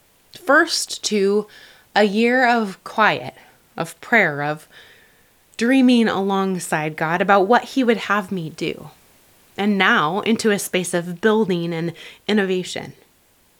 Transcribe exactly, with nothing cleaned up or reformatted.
First to a year of quiet, of prayer, of dreaming alongside God about what He would have me do. And now into a space of building and innovation.